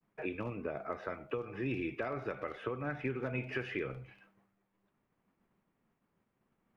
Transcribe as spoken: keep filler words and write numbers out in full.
inunda els entorns digitals de persones i organitzacions.